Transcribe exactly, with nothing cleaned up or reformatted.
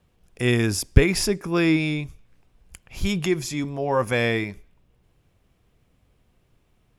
is basically he gives you more of a